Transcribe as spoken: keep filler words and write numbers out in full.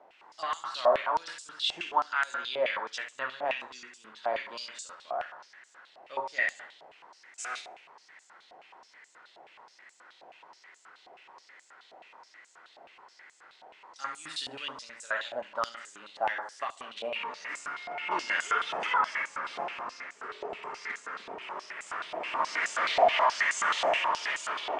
Oh, I'm sorry, I was supposed to shoot one out of the air, which I've never had to do the entire game so far. Okay. I'm used to doing things that I haven't done for the entire fucking game.